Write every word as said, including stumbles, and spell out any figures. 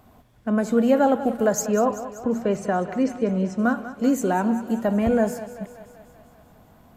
La majoria de la població professa el cristianisme, l'islam i també les